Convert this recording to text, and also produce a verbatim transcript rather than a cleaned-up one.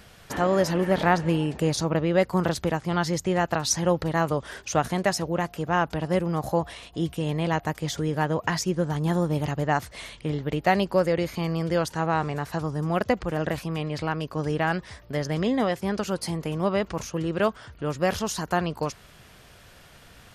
El estado de salud de Razdi, que sobrevive con respiración asistida tras ser operado. Su agente asegura que va a perder un ojo y que en el ataque su hígado ha sido dañado de gravedad. El británico de origen indio estaba amenazado de muerte por el régimen islámico de Irán desde mil novecientos ochenta y nueve por su libro Los versos satánicos.